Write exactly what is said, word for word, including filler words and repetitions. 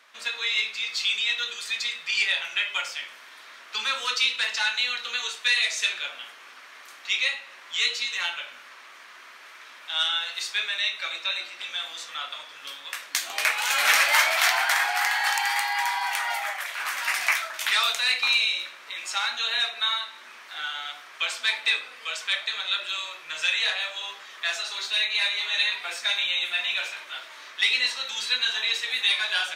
तुमसे कोई एक चीज छीनी है तो दूसरी चीज दी है हंड्रेड परसेंट, तुम्हें वो चीज पहचाननी है और तुम्हें उस पर एक्सेल करना है, ठीक है, ये चीज ध्यान रखना। आ, इस पे मैंने एक कविता लिखी थी, मैं वो सुनाता हूँ तुम लोगों को। क्या होता है कि इंसान जो है अपना पर्सपेक्टिव पर्सपेक्टिव मतलब जो नजरिया है वो ऐसा सोचता है कि यार ये मेरे बस का नहीं है, ये मैं नहीं कर सकता, लेकिन इसको दूसरे नजरिए से भी देखा जा सकता है।